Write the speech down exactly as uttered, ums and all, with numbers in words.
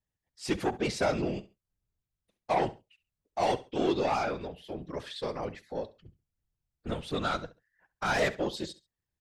Se for pensar num ao, ao todo, ah, eu não sou um profissional de foto, não sou nada. A Apple,